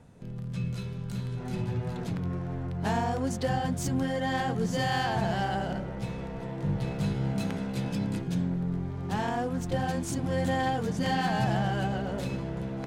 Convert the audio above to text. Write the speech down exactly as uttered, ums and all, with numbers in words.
I was dancing when I was out. I was dancing when I was out.